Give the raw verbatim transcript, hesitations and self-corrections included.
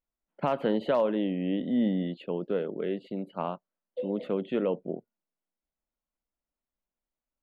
他曾效力于意乙球队维琴察足球俱乐部。